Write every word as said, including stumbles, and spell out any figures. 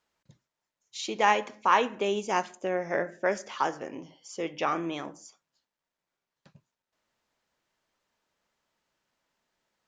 She died five days after her first husband, Sir John Mills.